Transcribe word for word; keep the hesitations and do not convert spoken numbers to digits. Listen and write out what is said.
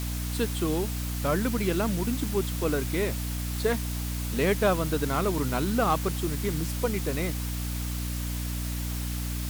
அச்சச்சோ, தள்ளுபடி எல்லாம் முடிஞ்சு போச்சு போல இருக்கே. ச்சே, லேட்டா வந்ததுனால ஒரு நல்ல ஆப்பர்ச்சுனிட்டிய மிஸ் பண்ணிட்டனே.